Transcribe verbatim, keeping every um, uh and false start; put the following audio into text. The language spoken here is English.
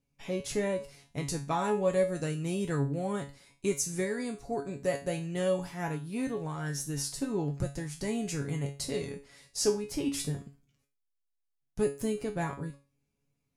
paycheck and to buy whatever they need or want, it's very important that they know how to utilize this tool, but there's danger in it too. So we teach them. But think about re-